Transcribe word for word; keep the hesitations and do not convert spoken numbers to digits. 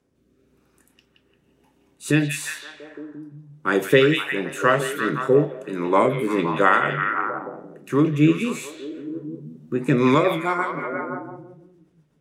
Since my faith and trust and hope and love is in God, through Jesus, we can love God